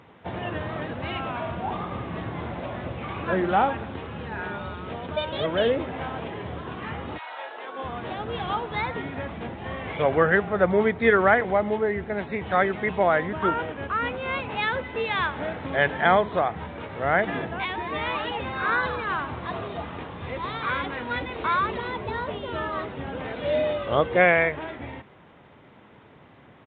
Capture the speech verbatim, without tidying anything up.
Are you loud? Yeah. We're ready? Yeah, we all ready. So we're here for the movie theater, right? What movie are you going to see? Tell your people on YouTube. Anya and Elsa. And Elsa, right? Elsa and Anna. Anna and Elsa. Okay.